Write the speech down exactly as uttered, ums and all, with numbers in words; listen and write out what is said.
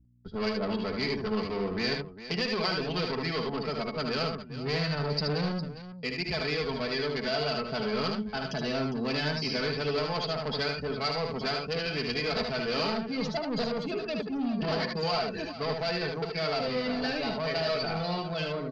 Pensaba que éramos aquí, que estamos todos bien. Iñaki Ugal, del Mundo Deportivo, ¿cómo estás? Arrachaldeón. Muy bien, Arrachaldeón. Eti Carrillo, compañero, ¿qué tal? Arrachaldeón. Arrachaldeón, muy buenas. Y también saludamos a José Ángel Ramos. José Ángel, bienvenido a Arrachaldeón. Aquí estamos, a los siete puntos. Actual, no falles nunca la vida. La vida. No, bueno, bueno.